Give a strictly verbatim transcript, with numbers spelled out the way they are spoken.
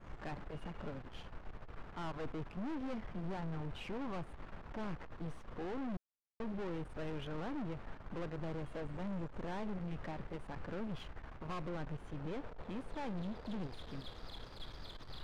Карта сокровищ. А в этой книге я научу вас, как исполнить любое свое желание благодаря созданию правильной карты сокровищ во благо себе и своим близким.